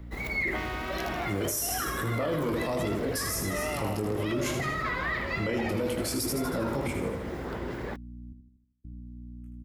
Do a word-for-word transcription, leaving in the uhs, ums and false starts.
Yes, combined with positive excesses of the revolution, made the metric system unpopular.